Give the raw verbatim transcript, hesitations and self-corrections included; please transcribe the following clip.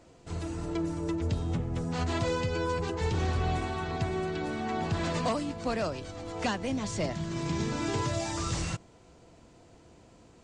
Hoy por hoy, Cadena SER.